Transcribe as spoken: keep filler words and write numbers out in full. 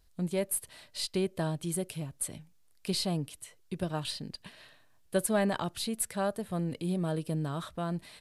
Und jetzt steht da diese Kerze. Geschenkt, überraschend. Dazu eine Abschiedskarte von ehemaligen Nachbarn,